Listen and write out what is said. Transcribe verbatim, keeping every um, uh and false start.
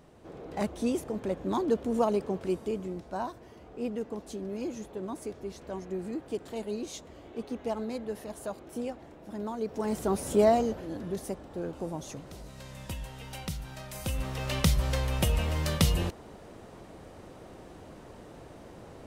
acquise complètement, de pouvoir les compléter d'une part et de continuer justement cet échange de vues qui est très riche et qui permet de faire sortir vraiment les points essentiels de cette convention.